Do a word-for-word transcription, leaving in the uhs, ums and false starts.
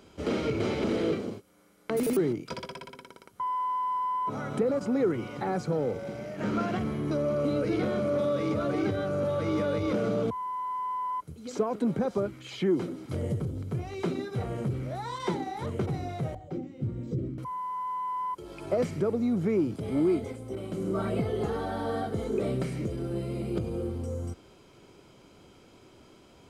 Dennis Leary, asshole. Salt and pepper, shoe. S W V, weak.